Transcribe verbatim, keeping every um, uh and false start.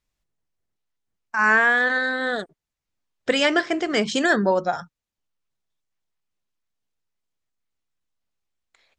Ah, pero ¿y hay más gente en Medellín o en Bogotá?